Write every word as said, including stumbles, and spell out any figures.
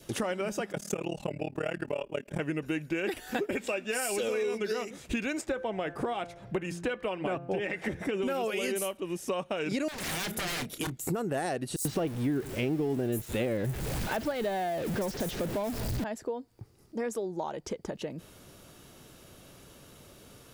trying to, that's like a subtle humble brag about like having a big dick. It's like, yeah, I was so laying on the big. ground. He didn't step on my crotch, but he stepped on my no. dick because it no, was just laying off to the side. You don't have to, like, it's not that. It's just like you're angled and it's there. I played uh, girls touch football in high school. There's a lot of tit touching.